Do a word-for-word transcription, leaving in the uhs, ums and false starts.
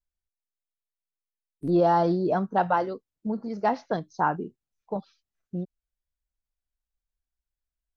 E aí é um trabalho muito desgastante, sabe? Com-